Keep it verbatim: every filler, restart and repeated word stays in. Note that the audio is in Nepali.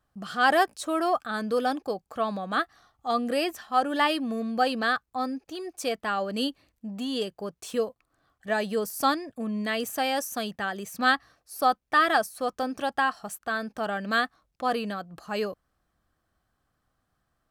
भारत छोडो आन्दोलनको क्रममा अङ्ग्रेजहरूलाई मुम्बईमा अन्तिम चेतावनी दिइएको थियो र यो सन् उन्नाइस सय सैँतालिसमा सत्ता र स्वतन्त्रता हस्तान्तरणमा परिणत भयो।